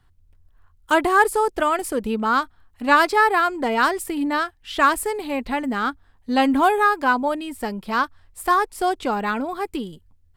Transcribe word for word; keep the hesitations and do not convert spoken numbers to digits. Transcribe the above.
અઢારસો ત્રણ સુધીમાં, રાજા રામ દયાલ સિંહના શાસન હેઠળના લંઢૌરા ગામોની સંખ્યા સાતસો ચોરાણું હતી.